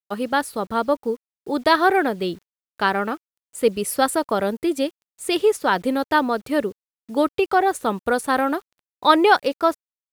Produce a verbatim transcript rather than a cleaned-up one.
କହିବା ସ୍ୱଭାବକୁ ଉଦାହରଣ ଦେଇ, କାରଣ ସେ ବିଶ୍ୱାସ କରନ୍ତି ଯେ ସେହି ସ୍ୱାଧୀନତା ମଧ୍ୟରୁ ଗୋଟିକର ସମ୍ପ୍ରସାରଣ ଅନ୍ୟ ଏକ